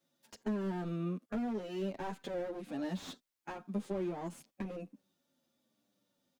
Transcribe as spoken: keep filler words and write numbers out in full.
um, early after we finish, uh, before you all, I mean,